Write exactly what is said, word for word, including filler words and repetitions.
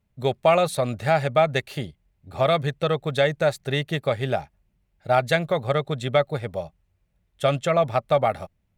ଗୋପାଳ ସନ୍ଧ୍ୟା ହେବା ଦେଖି ଘର ଭିତରକୁ ଯାଇ ତା ସ୍ତ୍ରୀକି କହିଲା, ରାଜାଙ୍କ ଘରକୁ ଯିବାକୁ ହେବ, ଚଞ୍ଚଳ ଭାତ ବାଢ଼ ।